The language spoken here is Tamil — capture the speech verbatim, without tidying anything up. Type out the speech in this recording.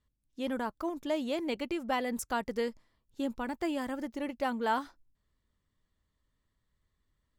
என்னோட அக்கவுண்ட்ல ஏன் நெகட்டிவ் பேலன்ஸ் காட்டுது? என் பணத்தை யாராவது திருடிட்டாங்களா?